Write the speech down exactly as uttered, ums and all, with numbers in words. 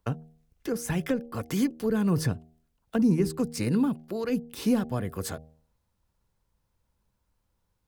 त्यो साइकल कति पुरानो छ अनि यसको चेनमा पुरै खिया परेको छ।